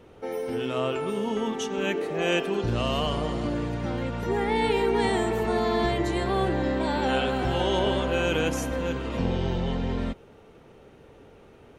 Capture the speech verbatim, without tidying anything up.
La luce che tu dai, I pray we'll find your love. Nel cuore resterò.